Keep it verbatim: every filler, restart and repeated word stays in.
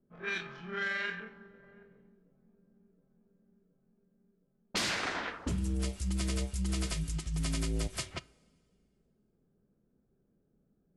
It's red.